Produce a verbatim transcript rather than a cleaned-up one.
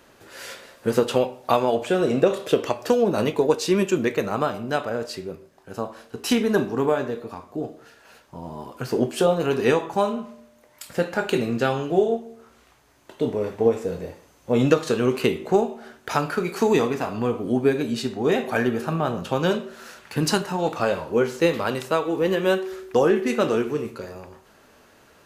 그래서 저 아마 옵션은 인덕션 밥통은 아닐 거고 짐이 좀 몇 개 남아 있나 봐요 지금. 그래서 티비는 물어봐야 될 것 같고, 어 그래서 옵션은 그래도 에어컨, 세탁기, 냉장고, 또 뭐 뭐가 있어야 돼? 어 인덕션 이렇게 있고, 방 크기 크고 여기서 안 멀고 오백에 이십오에 관리비 삼만 원. 저는 괜찮다고 봐요. 월세 많이 싸고, 왜냐면 넓이가 넓으니까요.